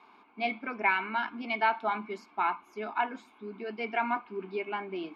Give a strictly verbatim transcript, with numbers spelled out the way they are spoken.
Nel programma viene dato ampio spazio allo studio dei drammaturghi irlandesi.